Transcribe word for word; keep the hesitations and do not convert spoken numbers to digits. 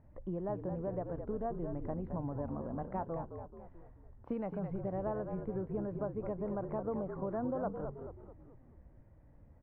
y el alto nivel de apertura de un mecanismo moderno de mercado. China considerará las instituciones básicas del mercado mejorando la producción.